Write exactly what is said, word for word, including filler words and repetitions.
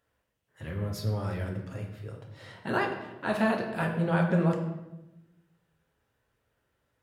And every once in a while, you're on the playing field. And I've, I've had, I, you know, I've been lucky.